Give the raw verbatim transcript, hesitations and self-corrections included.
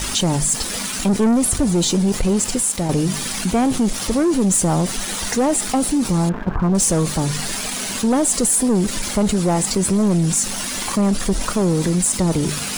chest, and in this position he paced his study. Then he threw himself, dressed as he was, upon a sofa, less to sleep than to rest his limbs, cramped with cold and study.